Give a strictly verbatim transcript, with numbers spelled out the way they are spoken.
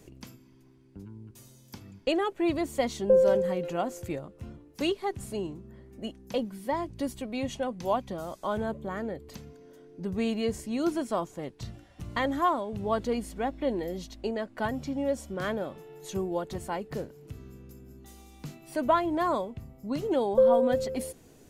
In our previous sessions on hydrosphere, we had seen the exact distribution of water on our planet, the various uses of it, and how water is replenished in a continuous manner through water cycle. So by now, we know how much is